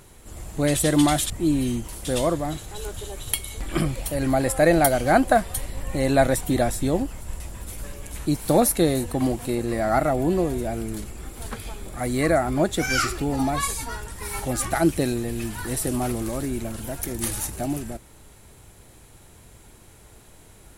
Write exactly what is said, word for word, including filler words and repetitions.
Puede ser más y peor, va. El malestar en la garganta, eh, la respiración y tos que como que le agarra a uno. Y al, ayer anoche pues estuvo más constante el, el, ese mal olor y la verdad que necesitamos